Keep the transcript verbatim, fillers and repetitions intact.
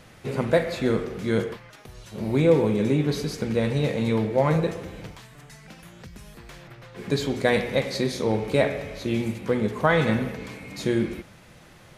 You come back to your, your wheel or your lever system down here and you'll wind it. This will gain access or gap so you can bring your crane in to